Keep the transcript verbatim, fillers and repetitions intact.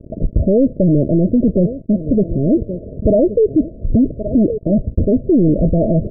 pull from it, and I think it does speak to the time, but also to speak to us personally about our